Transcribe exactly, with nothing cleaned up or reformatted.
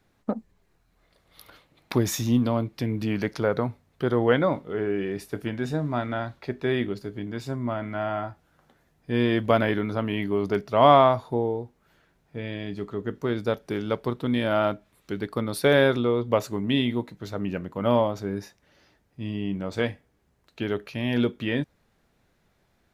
Pues sí, no, entendible, claro. Pero bueno, eh, este fin de semana, ¿qué te digo? Este fin de semana eh, van a ir unos amigos del trabajo. Eh, yo creo que puedes darte la oportunidad pues, de conocerlos. Vas conmigo, que pues a mí ya me conoces. Y no sé, quiero que lo pienses.